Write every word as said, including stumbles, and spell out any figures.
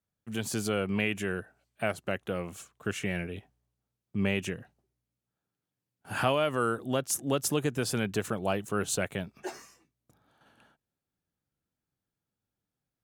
Forgiveness is a major aspect of Christianity. Major. However, let's let's look at this in a different light for a second.